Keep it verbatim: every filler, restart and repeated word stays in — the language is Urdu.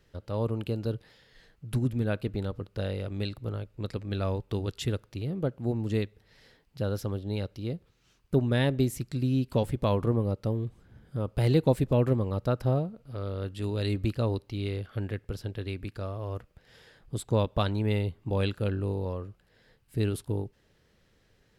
آتا اور ان کے اندر دودھ ملا کے پینا پڑتا ہے یا ملک بنا مطلب ملاؤ تو وہ اچھی لگتی ہیں, بٹ وہ مجھے زیادہ سمجھ نہیں آتی ہے. تو میں بیسکلی کافی پاؤڈر منگاتا ہوں. پہلے کافی پاؤڈر منگاتا تھا جو عریبیکا ہوتی ہے, ہنڈریڈ پرسینٹ عریبیکا, اور اس کو آپ پانی میں بوائل کر لو اور پھر اس کو